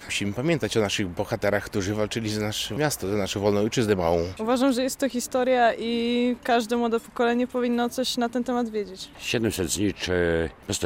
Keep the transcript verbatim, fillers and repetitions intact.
Musimy pamiętać o naszych bohaterach, którzy walczyli za nasze miasto, za naszą wolną ojczyznę małą. Uważam, że jest to historia i każde młode pokolenie powinno coś na ten temat wiedzieć. siedemset dni czy